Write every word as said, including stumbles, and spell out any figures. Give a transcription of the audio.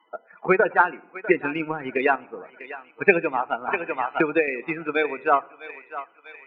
回到家里变成另外一个样子了，这个就麻烦了，这个就麻烦，对不对？弟兄姊妹，我知道。